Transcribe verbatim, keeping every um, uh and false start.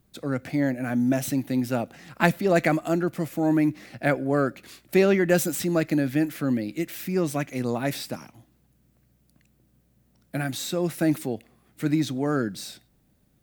or a parent and I'm messing things up. I feel like I'm underperforming at work. Failure doesn't seem like an event for me. It feels like a lifestyle. And I'm so thankful for these words